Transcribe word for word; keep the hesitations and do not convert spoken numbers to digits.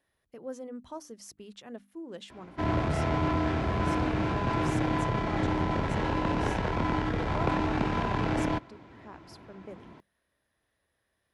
It was an impulsive speech and a foolish one, of course. Sense and logic was perhaps from Billy.